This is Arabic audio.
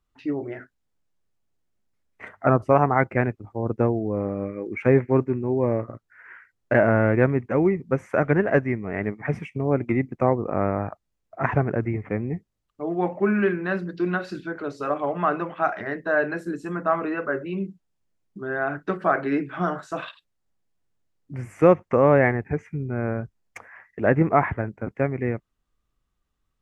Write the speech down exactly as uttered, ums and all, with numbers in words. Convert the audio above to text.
فيهم يعني. انا بصراحه معاك يعني في الحوار ده و... وشايف برضو ان هو آه، جامد قوي، بس اغانيه القديمه يعني ما بحسش ان هو الجديد بتاعه بيبقى احلى من القديم، فاهمني؟ هو كل الناس بتقول نفس الفكره الصراحه، هم عندهم حق يعني. انت الناس اللي سمعت عمرو دياب قديم ما هتدفع جديد بمعنى صح. بالظبط اه، يعني تحس ان القديم احلى. انت بتعمل ايه؟